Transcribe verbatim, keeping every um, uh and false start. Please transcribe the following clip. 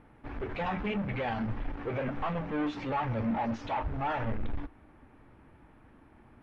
The campaign began with an unopposed landing on Staten Island.